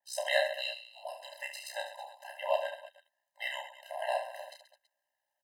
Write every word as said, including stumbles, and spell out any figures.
సమయానికి వంతులు తెచ్చిచ్చినందుకు ధన్యవాదాలు. మీరు మీ ద్వారా